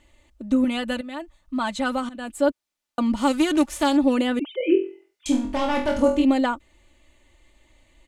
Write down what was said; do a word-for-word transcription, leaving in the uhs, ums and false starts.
धुण्यादरम्यान माझ्या वाहनाचं संभाव्य नुकसान होण्याविषयी चिंता वाटत होती मला.